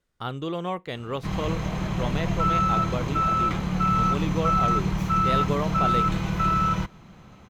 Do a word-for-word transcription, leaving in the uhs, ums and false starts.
আন্দোলনৰ কেন্দ্ৰস্থল ক্ৰমে ক্ৰমে আগবাঢ়ি আহি নুমলীগড় আৰু তেলগৰম পালেহি।